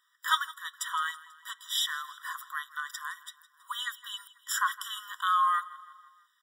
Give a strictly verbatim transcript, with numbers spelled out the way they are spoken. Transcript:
Come in good time, pick your show, and have a great night out. We have been tracking our